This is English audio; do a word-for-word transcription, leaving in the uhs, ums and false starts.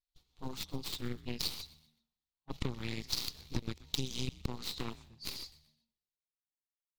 Postal Service operates the McKee Post Office.